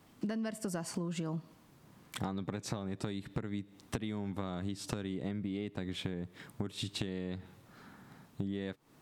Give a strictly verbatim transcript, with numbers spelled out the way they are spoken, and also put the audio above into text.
Denver to zaslúžil. Áno, predsa len je to ich prvý triumf v histórii en bí ej, takže určite je